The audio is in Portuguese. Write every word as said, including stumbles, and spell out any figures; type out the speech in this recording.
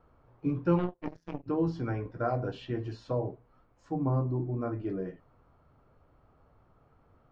Então ele sentou-se na entrada cheia de sol, fumando o narguilé.